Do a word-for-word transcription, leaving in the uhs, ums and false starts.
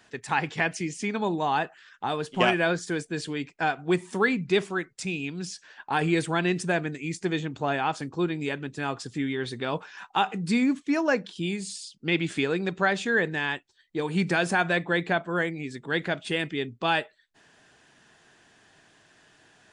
the Ticats. He's seen them a lot. I was pointed yeah. out to us this week uh, with three different teams. Uh, he has run into them in the East Division playoffs, including the Edmonton Elks a few years ago. Uh, do you feel like he's maybe feeling the pressure and that, you know, he does have that Grey Cup ring. He's a Grey Cup champion, but